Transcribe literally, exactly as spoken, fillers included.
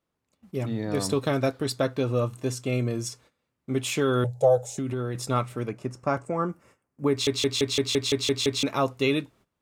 Yeah, yeah, there's still kind of that perspective of this game is mature, dark shooter. It's not for the kids platform, which it's an outdated